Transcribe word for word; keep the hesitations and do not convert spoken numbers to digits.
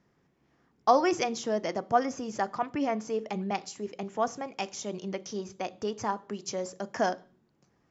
Always ensure that the policies are comprehensive and matched with enforcement action in the case that data breaches occur.